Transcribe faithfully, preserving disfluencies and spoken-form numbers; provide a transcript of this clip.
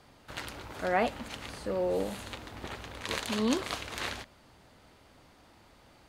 Alright, so ni